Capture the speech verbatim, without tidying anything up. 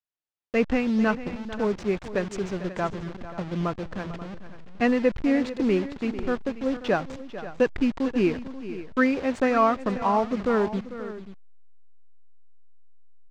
They pay nothing towards the expenses of the government of the mother country, and it appears to me to be perfectly just that people here, free as they are from all the burden